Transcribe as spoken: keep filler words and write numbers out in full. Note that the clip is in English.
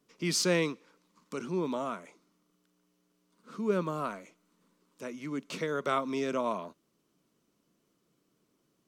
He's saying, but who am I? Who am I that you would care about me at all?